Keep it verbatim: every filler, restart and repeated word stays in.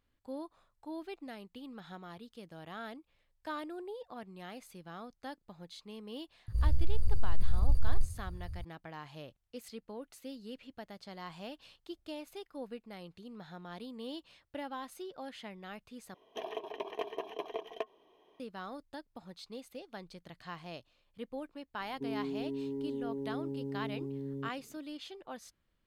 को Covid nineteen महामारी के दौरान कानूनी और न्याय सेवाओं तक पहुंचने में अतिरिक्त बाधाओं का सामना करना पड़ा है। इस रिपोर्ट से ये भी पता चला है कि कैसे कोविड नाइन्टीन महामारी ने प्रवासी और शरणार्थी सेवाओं तक पहुंचने से वंचित रखा है। रिपोर्ट में पाया गया है कि लॉकडाउन के कारण आइसोलेशन और